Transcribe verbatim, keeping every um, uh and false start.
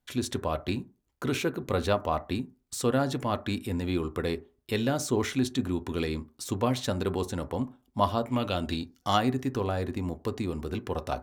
Socialist party, Krishak Praja party, Swaraj party എന്നിവയുൾപ്പെടെ എല്ലാ socialist ഗ്രൂപ്പുകളെയും Subhash ചന്ദ്രബോസിനൊപ്പം Mahatma Gandhi ആയിരത്തി തൊള്ളായിരത്തി മുപ്പത്തിയൊമ്പതിൽ പുറത്താക്കി.